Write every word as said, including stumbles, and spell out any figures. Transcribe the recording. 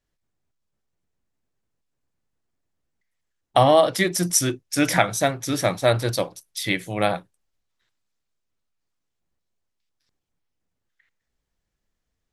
哦，就是职职场上职场上这种起伏啦。